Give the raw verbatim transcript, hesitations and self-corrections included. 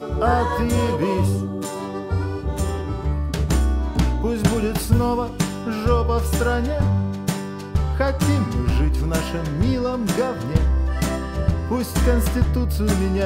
отъебись. Пусть будет снова жопа в стране, хотим мы жить в нашем милом говне. Пусть Конституцию меняют.